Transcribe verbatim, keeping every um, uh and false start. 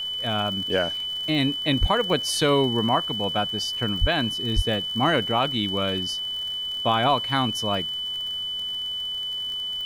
Um, yeah. And and part of what's so remarkable about this turn of events is that Mario Draghi was, by all accounts, like